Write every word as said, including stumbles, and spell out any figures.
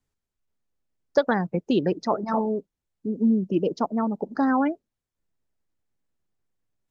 Tức là cái tỷ lệ chọi nhau, ừ, ừ, tỷ lệ chọi nhau nó cũng cao ấy.